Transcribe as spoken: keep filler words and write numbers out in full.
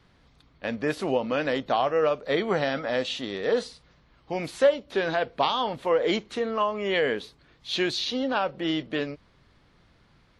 And this woman, a daughter of Abraham as she is, whom Satan had bound for eighteen long years, should she not be been